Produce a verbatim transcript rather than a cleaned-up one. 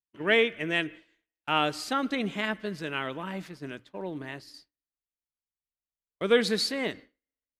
great, and then uh, something happens and our life is in a total mess. Or there's a sin.